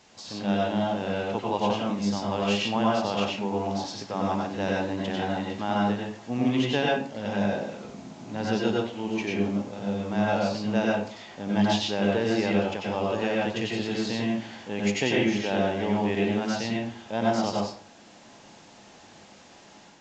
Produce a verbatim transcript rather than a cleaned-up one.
isimlərinə toplaşan insanlara ictimai asayişin qorunması istiqamətlərindən gələn etməlidir. Ümumilikdə nəzərdə tutulur ki, mərasimlər məscidlərdə, ziyarətgahlarda həyata keçirilsin, küçə yürüyüşlərinə yol verilməsin və ən əsas